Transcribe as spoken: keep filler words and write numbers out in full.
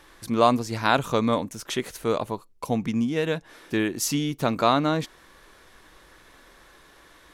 aus dem Land, wo sie herkommen und das geschickt für einfach kombinieren. Der Si Tangana ist